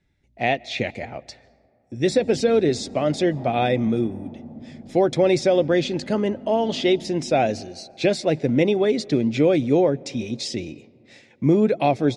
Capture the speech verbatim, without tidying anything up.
At checkout. This episode is sponsored by Mood. four twenty celebrations come in all shapes and sizes, just like the many ways to enjoy your T H C. Mood offers